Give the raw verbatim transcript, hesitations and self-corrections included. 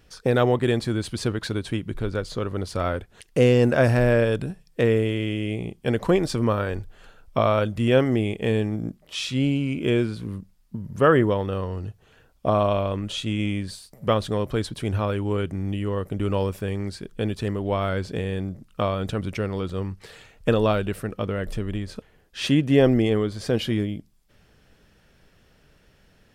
And I won't get into the specifics of the tweet because that's sort of an aside. And I had a an acquaintance of mine uh, D M me, and she is very well known. Um, she's bouncing all the place between Hollywood and New York and doing all the things entertainment wise and uh, in terms of journalism and a lot of different other activities. She D M'd me and was essentially